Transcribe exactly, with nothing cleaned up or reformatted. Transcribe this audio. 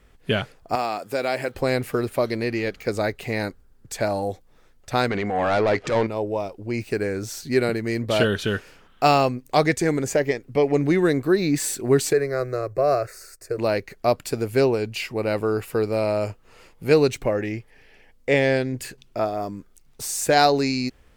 Yeah. Uh, that I had planned for the fucking idiot because I can't tell time anymore. I like don't know what week it is. You know what I mean? But sure, sure. Um, I'll get to him in a second. But when we were in Greece, we're sitting on the bus to like up to the village, whatever, for the village party, and um, Sally